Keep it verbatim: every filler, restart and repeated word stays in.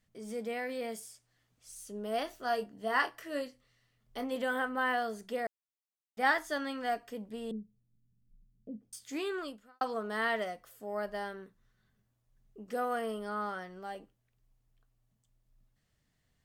Za'Darius Smith, like that could, and they don't have Myles Garrett. That's something that could be extremely problematic for them going on. Like,